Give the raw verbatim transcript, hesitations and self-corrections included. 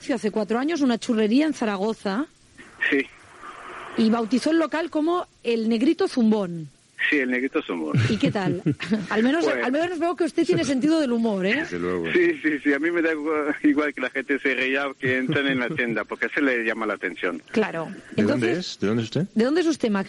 hace cuatro años una churrería en Zaragoza. Sí. Y bautizó el local como El Negrito Zumbón. Sí, El Negrito Zumbón. ¿Y qué tal? Al menos pues, al menos veo que usted tiene sentido del humor, ¿eh? Desde luego. Sí, sí, sí. A mí me da igual que la gente se ría o que entren en la tienda, porque se le llama la atención. Claro. ¿De Entonces, dónde es? ¿De dónde es usted? ¿De dónde es usted, Max?